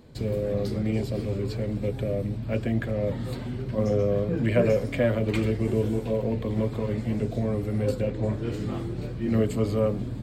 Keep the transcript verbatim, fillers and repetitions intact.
Uh, many years under with him, but um, I think uh, uh, we had a Cam had a really good open look in, in the corner. We missed that one. You know, it was. Um,